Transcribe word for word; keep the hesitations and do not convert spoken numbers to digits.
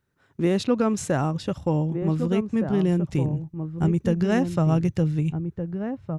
ויש לו גם שיער שחור, מבריק מבריליאנטין. המתאגרף הרג את אבי.